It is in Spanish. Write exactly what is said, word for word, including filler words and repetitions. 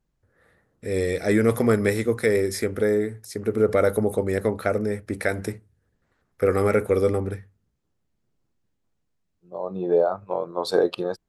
Eh, hay uno como en México que siempre, siempre prepara como comida con carne picante, pero no me recuerdo el nombre. No, ni idea, no, no sé de quién es.